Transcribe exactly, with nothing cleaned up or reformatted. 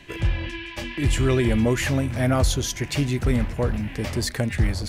It's really emotionally and also strategically important that this country is a